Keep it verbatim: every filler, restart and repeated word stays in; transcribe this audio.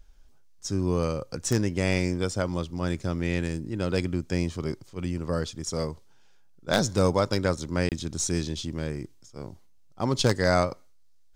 to uh, attend the games. That's how much money come in, and you know they can do things for the for the university. So that's dope. I think that was a major decision she made. So I'm gonna check her out.